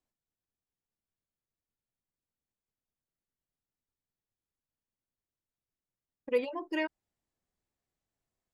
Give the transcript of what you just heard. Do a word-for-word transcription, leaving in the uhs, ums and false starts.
Pero yo no creo,